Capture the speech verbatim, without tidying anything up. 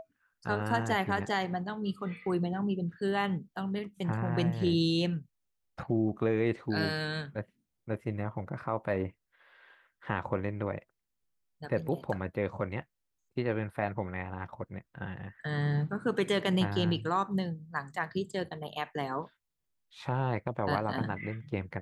อ่าเข้าเข้าใจทีเนี้ยเข้าใจมันต้องมีคนคุยมันต้องมีเป็นเพื่อนต้องเป็นเป็นใช่คงเป็นทีมถูกเลยถูเกแล้ออวแล้วทีเนี้ยผมก็เข้าไปหาคนเล่นด้วยแล้วแต่ปุ๊บผมเป็นไงต่อมาเจอคนเนี้ยที่จะเป็นแฟนผมในอนาคตเนี่ยอ่าอ่าก็คือไปเจอกันในอ่เกมอีกรอา บหนึ่งหลังจากที่เจอกันในแอปแล้วใช่ก็แบบว่าเราอ่าอ่าก็นัดเล่นเกมกัน